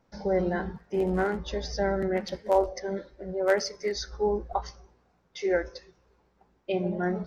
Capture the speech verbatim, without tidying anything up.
Escuela: The Manchester Metropolitan University School of Theatre, en Manchester.